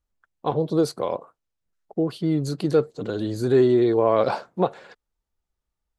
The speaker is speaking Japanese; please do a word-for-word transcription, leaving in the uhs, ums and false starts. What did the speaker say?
あ、本当ですか？コーヒー好きだったらいずれは、まあ、